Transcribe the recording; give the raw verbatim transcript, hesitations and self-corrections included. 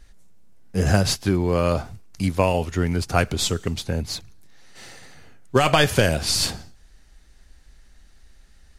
it has to uh, evolve during this type of circumstance. Rabbi Fass.